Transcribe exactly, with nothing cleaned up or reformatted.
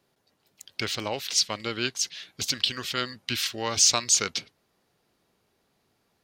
Der Verlauf des Wanderwegs ist im Kinofilm "Before Sunset".